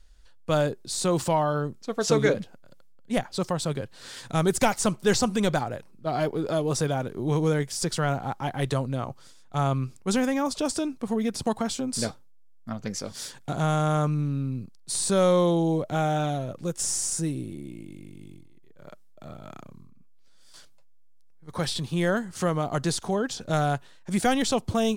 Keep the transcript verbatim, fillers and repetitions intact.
but so far, so far so, so good. good. Yeah, so far so good. Um, it's got some. There's something about it. I, I will say that whether it sticks around, I, I don't know. Um, was there anything else, Justin? Before we get to some more questions? No, I don't think so. Um, so uh, let's see. Uh, um, we have a question here from uh, our Discord. Uh, have you found yourself playing